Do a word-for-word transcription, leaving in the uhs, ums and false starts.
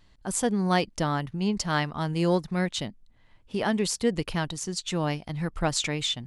A sudden light dawned meantime on the old merchant. He understood the Countess's joy and her prostration.